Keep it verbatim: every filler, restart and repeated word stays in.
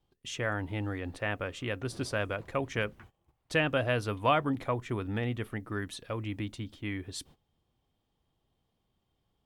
Sharon Henry in Tampa. She had this to say about culture. Tampa has a vibrant culture with many different groups, L G B T Q, Hispanic,